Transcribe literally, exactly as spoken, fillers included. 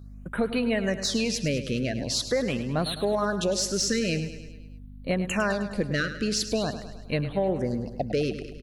The cooking and the cheese making and the spinning must go on just the same, and time could not be spent in holding a baby.